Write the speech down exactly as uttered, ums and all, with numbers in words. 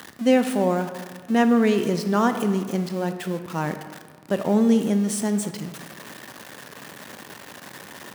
Therefore, memory is not in the intellectual part, but only in the sensitive.